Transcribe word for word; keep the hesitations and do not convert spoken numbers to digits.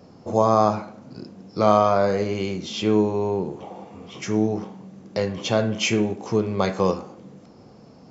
Lai Siu Chiu and Chan Chew Koon Michael